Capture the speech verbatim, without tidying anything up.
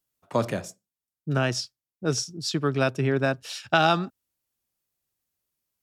podcast. Nice. That's super glad to hear that. Um,